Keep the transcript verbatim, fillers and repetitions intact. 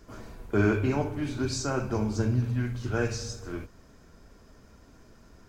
Euh, et en plus de ça, dans un milieu qui reste